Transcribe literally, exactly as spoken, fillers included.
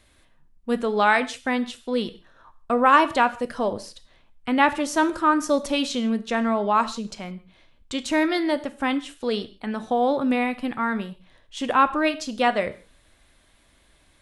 with a large French fleet, arrived off the coast, and after some consultation with General Washington, determined that the French fleet and the whole American army should operate together